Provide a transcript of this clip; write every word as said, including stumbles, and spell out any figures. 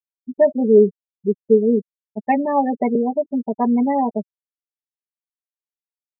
Reproduir, distribuir o prendre la bateria sense cap mena de restricció.